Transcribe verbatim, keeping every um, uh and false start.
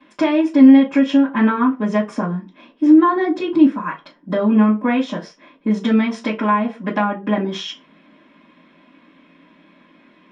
His taste in literature and art was excellent, his manner dignified, though not gracious, his domestic life without blemish.